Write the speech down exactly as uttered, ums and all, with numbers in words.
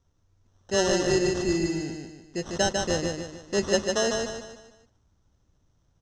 Going over to discussion.